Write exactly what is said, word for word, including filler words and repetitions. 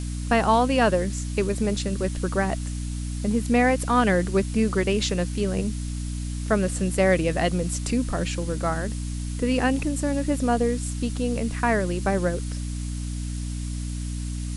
By all the others, it was mentioned with regret, and his merits honored with due gradation of feeling, from the sincerity of Edmund's too partial regard, to the unconcern of his mother's speaking entirely by rote.